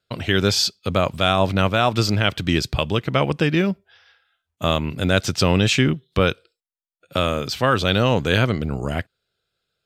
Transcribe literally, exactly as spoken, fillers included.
don't hear this about Valve. Now, Valve doesn't have to be as public about what they do, um, and that's its own issue. But uh, as far as I know, they haven't been racked